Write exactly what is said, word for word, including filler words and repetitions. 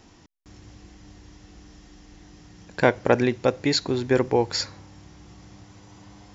как продлить подписку sberbox